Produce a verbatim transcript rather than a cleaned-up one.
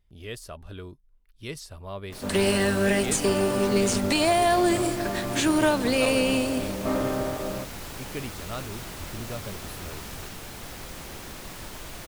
ఏ సభలు, ఏ సమావేశాలు ఇక్కడి జనాలు గుంపులుగా కనిపిస్తున్నారు.